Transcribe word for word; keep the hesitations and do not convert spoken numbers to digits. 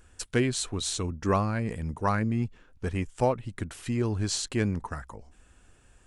His face was so dry and grimy that he thought he could feel his skin crackle.